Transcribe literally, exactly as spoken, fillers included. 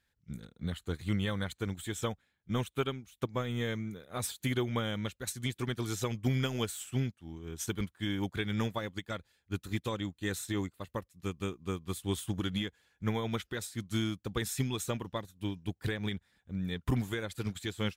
nesta reunião, nesta negociação, não estaremos também a assistir a uma, uma espécie de instrumentalização de um não assunto, sabendo que a Ucrânia não vai abdicar de território que é seu e que faz parte da, da, da sua soberania? Não é uma espécie de também simulação por parte do, do Kremlin promover estas negociações